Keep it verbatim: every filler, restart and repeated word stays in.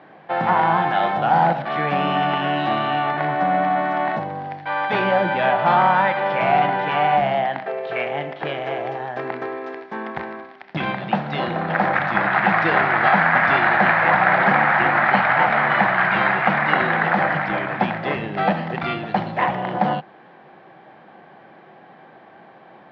On a love dream, feel your heart can, can, can, can. Doodly-doo, doodly-doo, doodly-doo, doodly-doo, doodly-doo, doodly-doo.